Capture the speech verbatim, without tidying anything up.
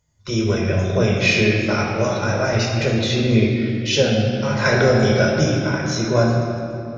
第委员会是法国海外行政区域圣巴泰勒米的立法机关。